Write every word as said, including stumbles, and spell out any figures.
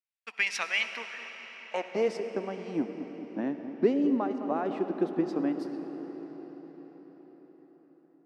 O pensamento é desse tamanho, né? Bem mais baixo do que os pensamentos